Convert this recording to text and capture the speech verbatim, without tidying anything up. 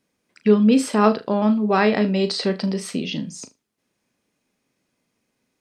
You'll miss out on why I made certain decisions.